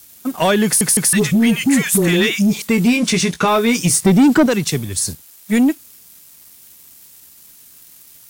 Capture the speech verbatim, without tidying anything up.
Aylık sık sık sık bin iki yüz T L istediğin çeşit kahveyi istediğin kadar içebilirsin. Günlük